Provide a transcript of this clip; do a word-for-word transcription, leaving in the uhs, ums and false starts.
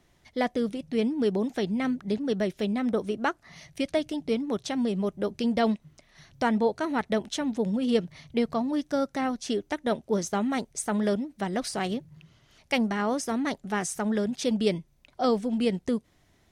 là từ vĩ tuyến mười bốn phẩy năm đến mười bảy phẩy năm độ Vĩ Bắc, phía Tây kinh tuyến một trăm mười một độ Kinh Đông. Toàn bộ các hoạt động trong vùng nguy hiểm đều có nguy cơ cao chịu tác động của gió mạnh, sóng lớn và lốc xoáy. Cảnh báo gió mạnh và sóng lớn trên biển. Ở vùng biển từ